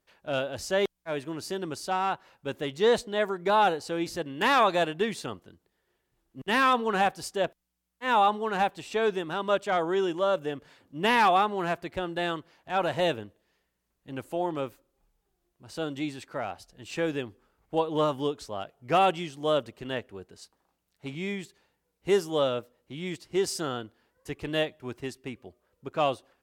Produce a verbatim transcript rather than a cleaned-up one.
a, a Savior, how He's going to send a Messiah, but they just never got it. So He said, now I got to do something. Now I'm going to have to step. Now I'm going to have to show them how much I really love them. Now I'm going to have to come down out of heaven in the form of my Son Jesus Christ and show them what love looks like. God used love to connect with us. He used His love, He used His Son to connect with His people because